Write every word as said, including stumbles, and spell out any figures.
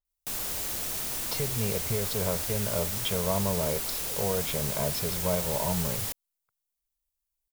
Tibni appears to have been of Jerahmeelite origin as his rival Omri.